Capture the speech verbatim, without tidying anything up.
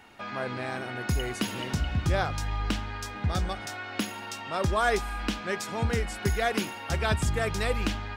My man on the case, his name. Yeah. My, my, my wife makes homemade spaghetti. I got Scagnetti.